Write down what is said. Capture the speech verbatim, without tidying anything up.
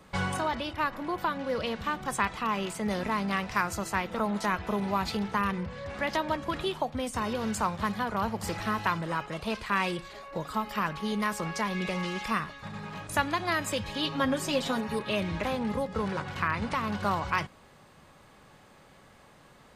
สวัสดีค่ะคุณผู้ฟัง วี โอ เอ ภาคภาษาไทยเสนอรายงานข่าวสดสายตรงจากกรุงวอชิงตันประจำวันพุธที่หกเมษายนสองพันห้าร้อยหกสิบห้าตามเวลาประเทศไทยหัวข้อข่าวที่น่าสนใจมีดังนี้ค่ะสำนักงานสิทธิมนุษยชน ยู เอ็น เร่งรวบรวมหลักฐานการก่ออาชญากรรม